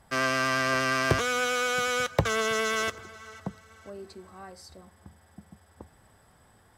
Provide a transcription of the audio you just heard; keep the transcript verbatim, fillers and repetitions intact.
Way too high still.